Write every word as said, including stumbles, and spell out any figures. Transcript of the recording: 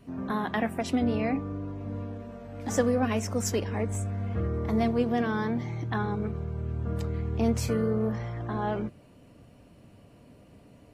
uh, at our freshman year. So we were high school sweethearts, and then we went on um, into um,